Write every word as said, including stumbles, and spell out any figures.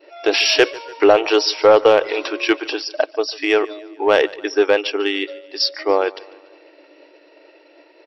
The ship plunges further into Jupiter's atmosphere, where it is eventually destroyed.